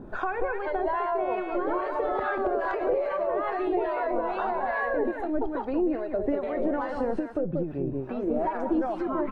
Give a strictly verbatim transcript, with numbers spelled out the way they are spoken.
Carter with us today. Thank you so much for being here with us. The original Super Beauty. Sexy Super